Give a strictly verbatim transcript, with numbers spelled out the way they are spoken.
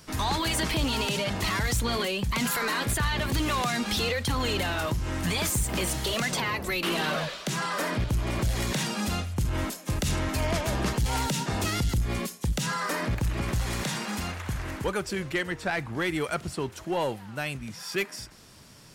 Always opinionated, Paris Lily. And from outside of the norm, Peter Toledo. This is Gamertag Radio. Welcome to Gamertag Radio, episode twelve ninety-six.